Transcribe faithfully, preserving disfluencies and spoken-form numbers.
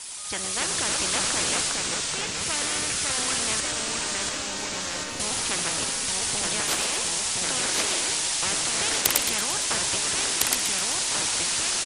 चंदन का तिलक तिलक पूजा में तुलसी अत्तर की जरूर अर्पित जरूर अर्पित